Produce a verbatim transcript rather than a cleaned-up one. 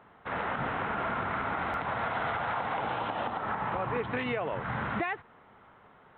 Well, there's three yellow. That's